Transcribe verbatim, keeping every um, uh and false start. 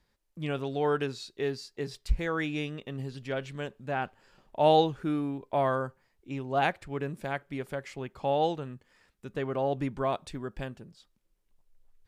you know, the Lord is is is tarrying in his judgment, that all who are elect would in fact be effectually called, and that they would all be brought to repentance.